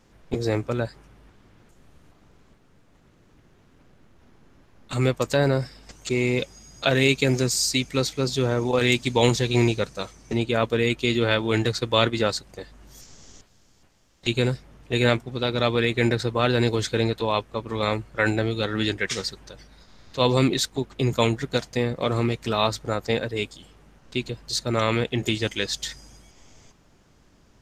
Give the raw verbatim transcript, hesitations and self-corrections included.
Example है। हमें पता है ना कि अरे के अंदर सी प्लस प्लस जो है वो अरे की बाउंड चेकिंग नहीं करता, यानी कि आप अरे के जो है वो इंडेक्स से बाहर भी जा सकते हैं, ठीक है ना। लेकिन आपको पता अगर आप अरे के इंडेक्स से बाहर जाने की कोशिश करेंगे तो आपका प्रोग्राम रैंडम एरर भी जनरेट कर सकता है। तो अब हम इसको इनकाउंटर करते हैं और हम एक क्लास बनाते हैं अरे की, ठीक है, जिसका नाम है इंटीजर लिस्ट।